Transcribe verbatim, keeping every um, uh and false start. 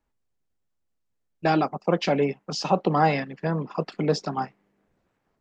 لا لا ما اتفرجتش عليه، بس حطه معايا يعني، فاهم، حطه في الليسته معايا.